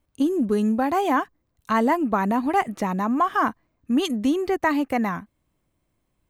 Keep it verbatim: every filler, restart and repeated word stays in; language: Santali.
ᱤᱧ ᱵᱟᱹᱧ ᱵᱟᱰᱟᱭᱟ ᱟᱞᱟᱝ ᱵᱟᱱᱟ ᱦᱚᱲᱟᱜ ᱡᱟᱱᱟᱢ ᱢᱟᱦᱟ ᱢᱤᱫ ᱫᱤᱱ ᱨᱮ ᱛᱟᱦᱮᱸ ᱠᱟᱱᱟ !